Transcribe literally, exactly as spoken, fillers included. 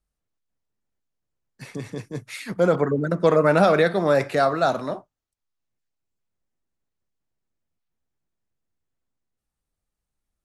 Bueno, por lo menos, por lo menos habría como de qué hablar, ¿no?